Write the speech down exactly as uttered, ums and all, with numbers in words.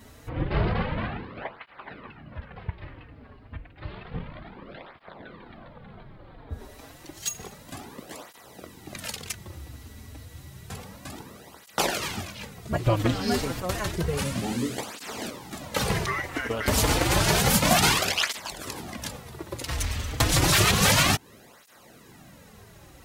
Zombies. Microphone activated.